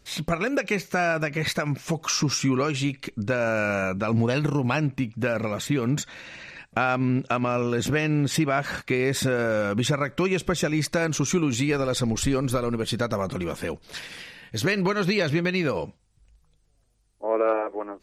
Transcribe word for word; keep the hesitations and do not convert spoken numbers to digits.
Si parlem d'aquest enfoc sociològic de, del model romàntic de relacions, amb, amb el Sven Sibach, que és eh, vicerrector i especialista en sociologia de les emocions de la Universitat Abat Oliva C E U. Sven, buenos días, bienvenido. Hola, buenos